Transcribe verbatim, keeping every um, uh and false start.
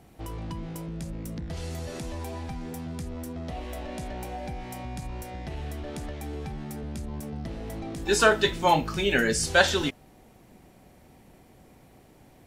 This Arctic Foam cleaner is specially